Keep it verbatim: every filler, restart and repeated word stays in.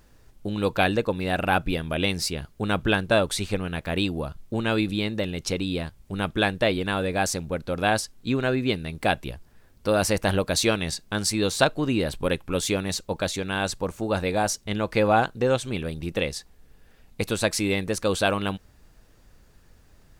un local de comida rápida en Valencia, una planta de oxígeno en Acarigua, una vivienda en Lechería, una planta de llenado de gas en Puerto Ordaz y una vivienda en Catia. Todas estas locaciones han sido sacudidas por explosiones ocasionadas por fugas de gas en lo que va de dos mil veintitrés. Estos accidentes causaron la